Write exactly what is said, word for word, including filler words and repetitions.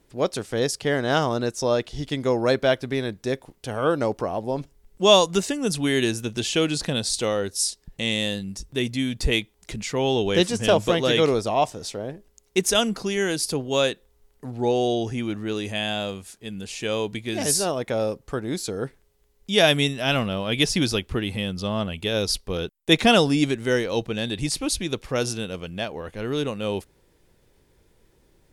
what's her face, Karen Allen, it's like he can go right back to being a dick to her, no problem. Well, the thing that's weird is that the show just kind of starts and they do take control away they from him. They just tell Frank like, to go to his office, right? It's unclear as to what role he would really have in the show because yeah, he's not like a producer. Yeah, I mean, I don't know. I guess he was like pretty hands-on, I guess, but they kind of leave it very open-ended. He's supposed to be the president of a network. I really don't know if